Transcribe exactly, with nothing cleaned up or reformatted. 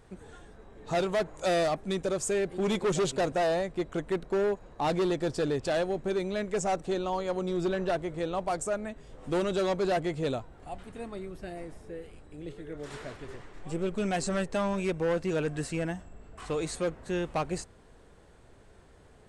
हर वक्त अपनी तरफ से पूरी कोशिश करता है कि क्रिकेट को आगे लेकर चले, चाहे वो फिर इंग्लैंड के साथ खेलना हो या वो न्यूजीलैंड जाके खेलना हो। पाकिस्तान ने दोनों जगहों पे जाके खेला। आप कितने मायूस हैं इस इंग्लिश क्रिकेट बोर्ड के फैसले से? जी बिल्कुल, मैं समझता हूँ ये बहुत ही गलत डिसीजन है। सो इस वक्त पाकिस्तान